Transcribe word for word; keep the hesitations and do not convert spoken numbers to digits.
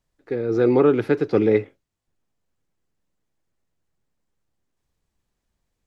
ك- زي المرة اللي فاتت ولا ايه؟